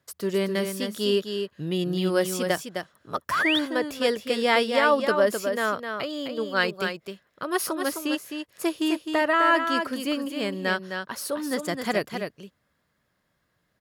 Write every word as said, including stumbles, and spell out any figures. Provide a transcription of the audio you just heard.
Restaurant ꯑꯁꯤꯒꯤ menu ꯑꯁꯤꯗ ꯃꯈꯜ ꯃꯊꯦꯜ ꯀꯌꯥ ꯌꯥꯎꯗꯕ ꯑꯁꯤꯅ ꯑꯩ ꯅꯨꯡꯉꯥꯏꯇꯦ, ꯑꯃꯁꯨꯡ ꯃꯁꯤ ꯆꯍꯤ ꯇꯔꯥꯒꯤ ꯈꯨꯖꯤꯡ ꯍꯦꯟꯅ ꯑꯁꯨꯝꯅ ꯆꯠꯊꯔꯛꯂꯤ꯫